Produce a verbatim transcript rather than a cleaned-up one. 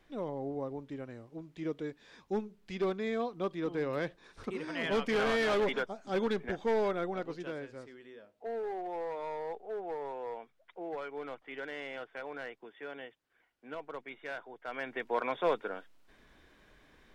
No, hubo algún tironeo, un tirote, un tironeo, no tiroteo, ¿eh? Tironeo, un tironeo, no, algún, tiro... algún empujón, alguna cosita de esas. Hubo, hubo, hubo algunos tironeos, algunas discusiones no propiciadas justamente por nosotros.